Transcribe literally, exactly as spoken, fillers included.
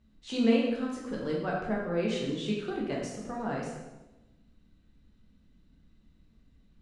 She made consequently what preparations she could against the prize.